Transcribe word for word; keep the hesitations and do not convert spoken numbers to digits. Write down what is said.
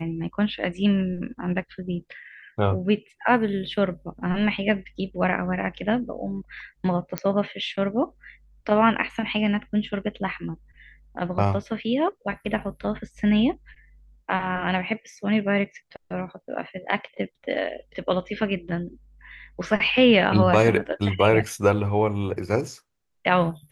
يعني ما يكونش قديم عندك في البيت. اه. وبيتسقى بالشوربة، أهم حاجة بتجيب ورقة ورقة كده، بقوم مغطساها في الشوربة. طبعا أحسن حاجة إنها تكون شوربة لحمة، اه. بغطسها فيها وبعد كده أحطها في الصينية. آه أنا بحب الصواني بايركس بصراحة، بتبقى في الأكل بت- بتبقى لطيفة جدا وصحية، هو عشان ما الباير تقولش حاجة. البايركس ده اللي هو الازاز؟ اه.